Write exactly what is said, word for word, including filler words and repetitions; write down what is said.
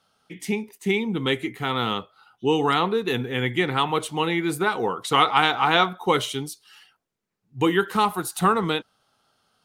eighteenth team to make it kind of well-rounded? And, and again, how much money does that work? So I, I have questions. But your conference tournament,